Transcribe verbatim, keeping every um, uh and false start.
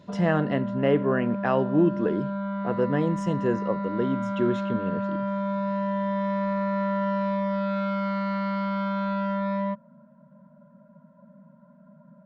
Town and neighbouring Alwoodley are the main centres of the Leeds Jewish community.